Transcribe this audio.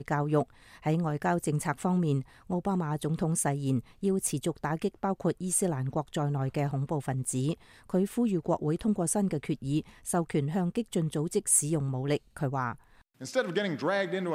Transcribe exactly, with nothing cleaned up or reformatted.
教育。喺外交政策方面，奧巴馬總統誓言要持續打擊包括伊斯蘭國在內嘅恐怖分子。佢呼籲國會通過新嘅決議，授權向激進組織使用武力。佢話